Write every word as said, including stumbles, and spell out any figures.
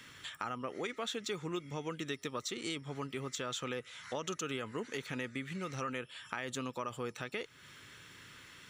আর আমরা ওই পাশের যে হলুদ ভবনটি দেখতে পাচ্ছি এই ভবনটি হচ্ছে আসলে অডিটোরিয়াম রুম। এখানে বিভিন্ন ধরনের আয়োজনও করা হয়ে থাকে।